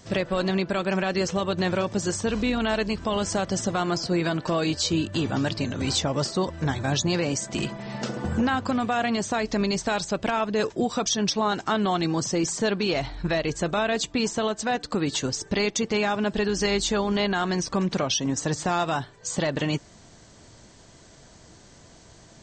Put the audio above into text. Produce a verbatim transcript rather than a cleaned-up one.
Prepodnevni program Radija Slobodna Evropa za Srbiju. U narednih pola sata sa vama su Ivan Kojić i Ivan Martinović. Ovo su najvažnije vesti. Nakon obaranja sajta Ministarstva pravde, uhapšen član Anonimusa iz Srbije. Verica Barać pisala Cvetkoviću: sprečite javna preduzeća u nenamenskom trošenju sredstava. Srebrenici